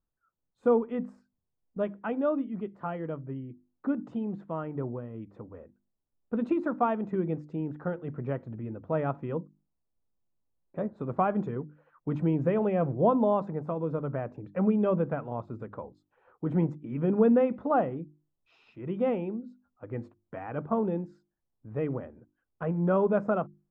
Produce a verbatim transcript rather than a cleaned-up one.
So it's like, I know that you get tired of the good teams find a way to win. But the Chiefs are five and two against teams currently projected to be in the playoff field. Okay, so they're five and two, which means they only have one loss against all those other bad teams. And we know that that loss is the Colts, which means even when they play shitty games against bad opponents, they win. I know that's not a